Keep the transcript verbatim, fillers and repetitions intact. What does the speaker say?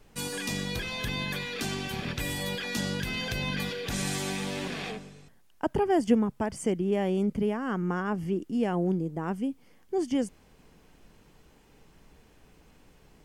Através de uma parceria entre a AMAV e a Unidave, nos dias